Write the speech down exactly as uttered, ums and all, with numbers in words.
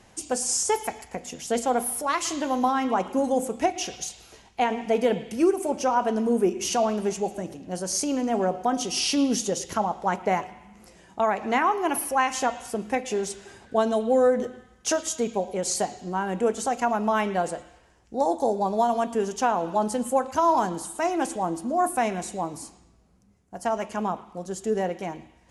specific pictures. They sort of flash into my mind like Google for pictures. And they did a beautiful job in the movie showing the visual thinking. There's a scene in there where a bunch of shoes just come up like that. All right, now I'm going to flash up some pictures when the word church steeple is said. And I'm going to do it just like how my mind does it. Local one, the one I went to as a child. Ones in Fort Collins, famous ones, more famous ones. That's how they come up. We'll just do that again.